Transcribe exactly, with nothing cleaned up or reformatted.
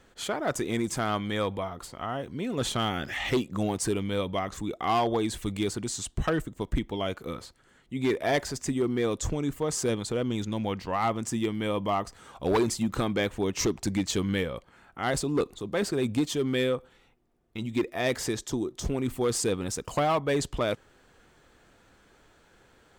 Shout out to Anytime Mailbox. All right. Me and LaShawn hate going to the mailbox. We always forget. So this is perfect for people like us. You get access to your mail twenty-four seven. So that means no more driving to your mailbox or waiting until you come back for a trip to get your mail. All right. So look, so basically they get your mail and you get access to it twenty-four seven. It's a cloud-based platform.